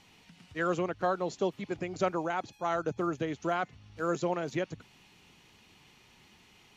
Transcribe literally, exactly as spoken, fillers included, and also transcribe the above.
The Arizona Cardinals still keeping things under wraps prior to Thursday's draft. Arizona has yet to